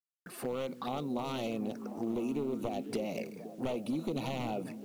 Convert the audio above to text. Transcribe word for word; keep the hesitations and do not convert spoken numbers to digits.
for it online later that day. Like, you can have